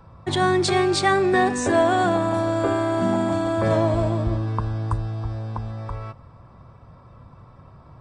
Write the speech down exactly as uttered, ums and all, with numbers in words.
装坚强的走，